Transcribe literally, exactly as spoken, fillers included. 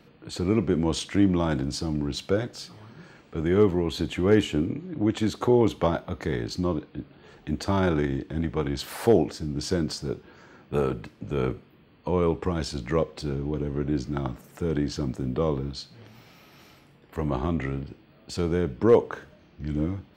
It's a little bit more streamlined in some respects, but the overall situation, which is caused by, okay, it's not entirely anybody's fault in the sense that the the oil price has dropped to whatever it is now, thirty something dollars from a hundred, so they're broke, you know.